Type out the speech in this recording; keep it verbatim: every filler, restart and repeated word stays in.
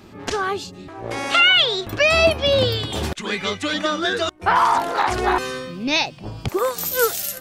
Gosh. Hey, baby! Twinkle, twinkle, little... Ned.